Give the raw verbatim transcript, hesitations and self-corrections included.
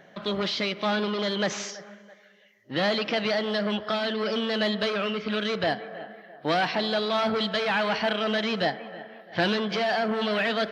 يخالطه الشيطان من المس، ذلك بأنهم قالوا إنما البيع مثل الربا، وأحل الله البيع وحرم الربا، فمن جاءه موعظة